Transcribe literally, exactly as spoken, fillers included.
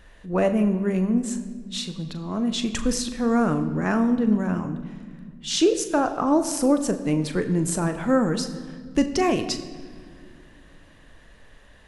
Wedding rings, she went on, as she twisted her own round and round. She's got all sorts of things written inside hers. The date.